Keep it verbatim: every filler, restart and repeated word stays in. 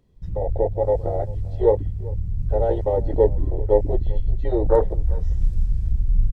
ここのか日曜日、ただいま時刻ろくじじゅうごふんです。